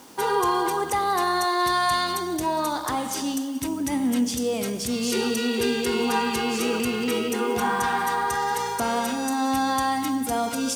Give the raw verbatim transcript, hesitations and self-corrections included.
不当我爱情不能前进。